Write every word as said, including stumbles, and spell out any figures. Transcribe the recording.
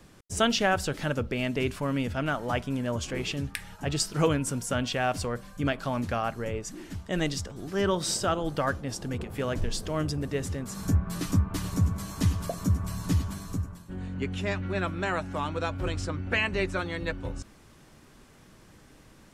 Sun shafts are kind of a band-aid for me. If I'm not liking an illustration, I just throw in some sun shafts, or you might call them God rays, and then just a little subtle darkness to make it feel like there's storms in the distance. You can't win a marathon without putting some band-aids on your nipples.